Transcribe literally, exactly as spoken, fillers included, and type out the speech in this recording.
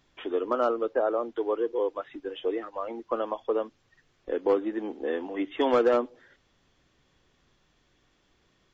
شده. من البته الان دوباره با مسیح دانشوری هماهنگی میکنم. من خودم بازدید محیطی اومدم